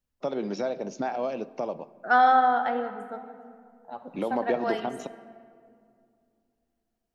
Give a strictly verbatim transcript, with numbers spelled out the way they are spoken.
الطالب المثالي كان اسمها اوائل الطلبه، اه ايوه بالظبط. انا كنت اللي هم فاكره بياخدوا كويس. خمسه.